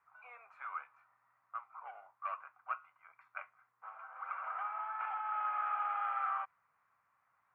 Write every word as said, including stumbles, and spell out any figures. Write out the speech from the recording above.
Into it. I'm cold-blooded. What did you expect?